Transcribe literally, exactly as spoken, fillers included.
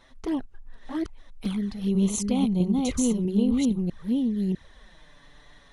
step, and he was standing next to me.